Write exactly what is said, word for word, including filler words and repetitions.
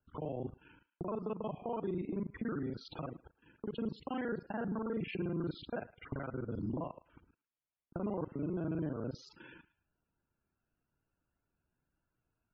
called, was of a haughty, imperious type, which inspires admiration and respect rather than love. An orphan and an heiress,